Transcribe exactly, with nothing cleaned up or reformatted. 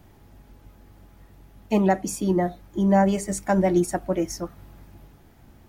en la piscina, y nadie se escandaliza por eso.